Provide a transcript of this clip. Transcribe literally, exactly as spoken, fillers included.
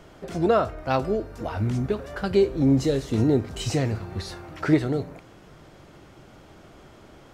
예쁘구나 라고 완벽하게 인지할 수 있는 디자인을 갖고 있어요. 그게 저는